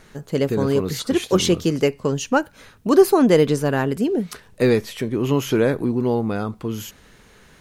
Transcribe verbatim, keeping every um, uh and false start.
telefonu, telefonu yapıştırıp o şekilde konuşmak. Bu da son derece zararlı değil mi? Evet, çünkü uzun süre uygun olmayan pozisyon